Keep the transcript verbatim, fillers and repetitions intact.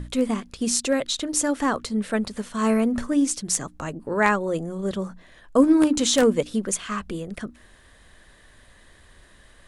After that, he stretched himself out in front of the fire and pleased himself by growling a little, only to show that he was happy and comfortable.